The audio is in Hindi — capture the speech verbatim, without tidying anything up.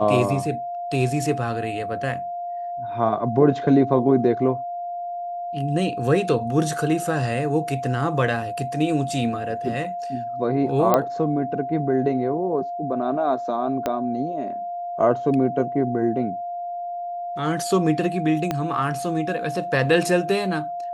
तेजी से, हाँ तेजी से भाग रही है, पता है? हाँ, अब बुर्ज खलीफा को ही देख लो। नहीं, वही तो बुर्ज खलीफा है, वो कितना बड़ा है, कितनी ऊंची इमारत कि है वही वो। आठ सौ मीटर की बिल्डिंग है वो, उसको बनाना आसान काम नहीं है। आठ सौ मीटर की बिल्डिंग। आठ सौ मीटर की बिल्डिंग, हम आठ सौ मीटर ऐसे पैदल चलते हैं ना,